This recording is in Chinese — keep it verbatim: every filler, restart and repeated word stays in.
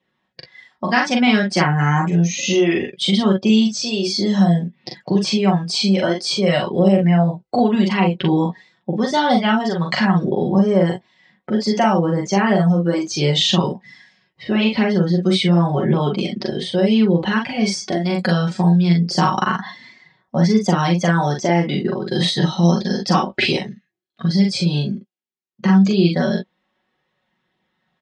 我刚前面有讲啊，就是其实我第一季是很鼓起勇气，而且我也没有顾虑太多。我不知道人家会怎么看我，我也不知道我的家人会不会接受，所以一开始我是不希望我露脸的。所以我 podcast 的那个封面照啊，我是找一张我在旅游的时候的照片，我是请当地的